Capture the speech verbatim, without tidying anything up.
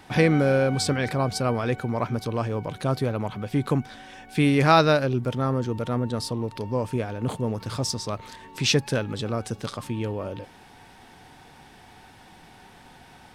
رحيم. مستمعي الكرام، السلام عليكم ورحمة الله وبركاته. أهلا مرحبا فيكم في هذا البرنامج، وبرنامجنا نسلط الضوء فيه على نخبة متخصصة في شتى المجالات الثقافية